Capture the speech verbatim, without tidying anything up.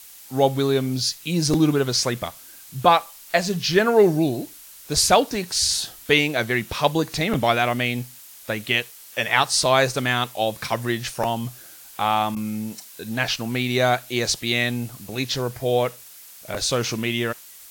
Rob Williams is a little bit of a sleeper. But as a general rule, the Celtics, being a very public team, and by that I mean they get an outsized amount of coverage from um, national media, E S P N, Bleacher Report, uh, social media.